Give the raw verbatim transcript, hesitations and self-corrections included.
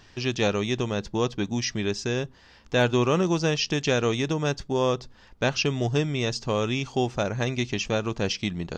جراید و مطبوعات به گوش میرسه، در دوران گذشته جراید و مطبوعات بخش مهمی از تاریخ و فرهنگ کشور رو تشکیل میداد.